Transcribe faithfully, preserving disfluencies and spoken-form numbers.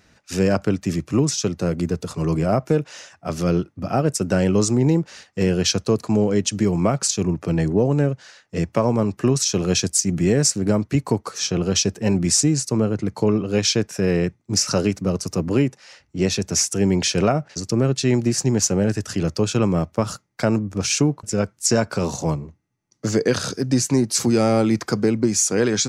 ואפל טי וי פלוס של תאגיד הטכנולוגיה אפל, אבל בארץ עדיין לא זמינים רשתות כמו אייץ' בי או Max של אולפני וורנר, פארמן פלוס של רשת סי בי אס, וגם פיקוק של רשת אן בי סי, זאת אומרת לכל רשת מסחרית בארצות הברית, יש את הסטרימינג שלה, זאת אומרת שאם דיסני מסמלת את תחילתו של המהפך כאן בשוק, זה רק קצה הקרחון. ואיך דיסני צפויה להתקבל בישראל? יש